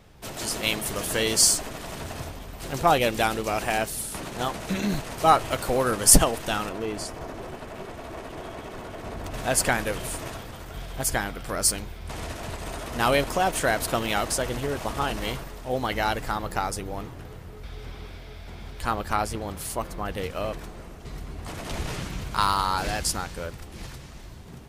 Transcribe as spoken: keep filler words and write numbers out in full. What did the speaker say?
Just aim for the face. And probably get him down to about half. No, about a quarter of his health down at least. That's kind of, that's kind of depressing. Now we have claptraps coming out because I can hear it behind me. Oh my god, a kamikaze one. Kamikaze one fucked my day up. Ah, that's not good.